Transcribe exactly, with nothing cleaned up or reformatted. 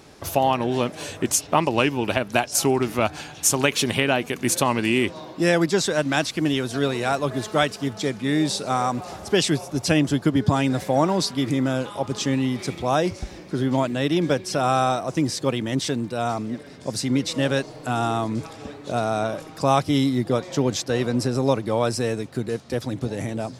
Final. It's unbelievable to have that sort of uh, selection headache at this time of the year. Yeah, we just had match committee. It was really uh, look, it was great to give Jeb Hughes, um, especially with the teams we could be playing in the finals, to give him an opportunity to play because we might need him. But uh, I think Scotty mentioned um, obviously Mitch Nevitt, um, uh, Clarkey. You've got George Stevens. There's a lot of guys there that could definitely put their hand up.